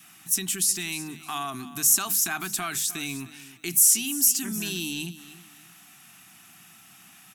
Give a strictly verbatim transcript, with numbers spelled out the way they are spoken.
It's interesting, um, the self-sabotage thing, it seems to me